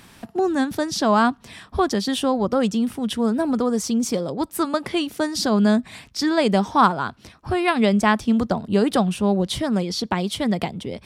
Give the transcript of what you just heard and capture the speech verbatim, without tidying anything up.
不能分手啊，或者是说我都已经付出了那么多的心血了，我怎么可以分手呢之类的话啦，会让人家听不懂，有一种说我劝了也是白劝的感觉。